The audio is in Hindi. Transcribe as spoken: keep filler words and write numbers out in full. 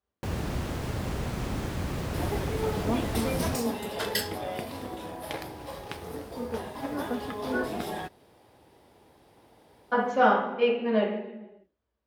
अच्छा, एक मिनट।